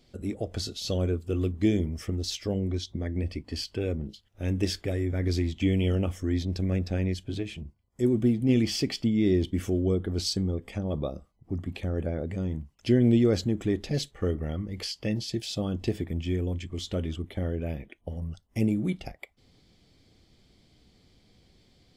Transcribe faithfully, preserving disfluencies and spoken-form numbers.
at the opposite side of the lagoon from the strongest magnetic disturbance, and this gave Agassiz Junior enough reason to maintain his position. It would be nearly sixty years before work of a similar calibre would be carried out again. During the U S nuclear test program, extensive scientific and geological studies were carried out on Eniwetok.